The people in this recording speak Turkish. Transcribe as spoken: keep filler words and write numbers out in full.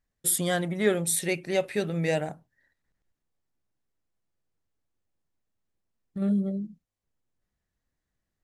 Yani biliyorum sürekli yapıyordum bir ara. Hı hı.